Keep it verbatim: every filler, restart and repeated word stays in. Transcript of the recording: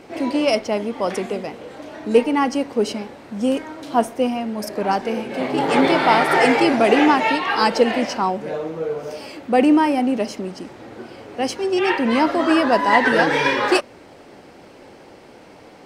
क्योंकि ये H I V positive हैं, लेकिन आज ये खुश हैं, ये हंसते हैं, मुस्कुराते हैं, क्योंकि इनके पास इनकी बड़ी माँ की आंचल की छाँव है। बड़ी माँ यानी रश्मि जी। रश्मि जी ने दुनिया को भी ये बता दिया कि